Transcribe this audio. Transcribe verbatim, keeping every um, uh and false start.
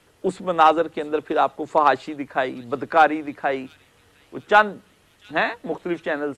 उस मनाजर के अंदर फिर आपको फहाशी दिखाई, बदकारी दिखाई, वो चंद हैं मुख्तलिफ चैनल